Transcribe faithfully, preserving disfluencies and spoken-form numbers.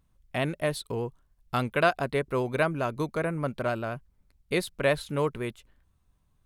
N S O ਅੰਕੜਾ ਅਤੇ programme ਲਾਗੂਕਰਨ ਮੰਤਰਾਲਾ, ਇਸ ਪ੍ਰੈਸ ਨੋਟ ਵਿੱਚ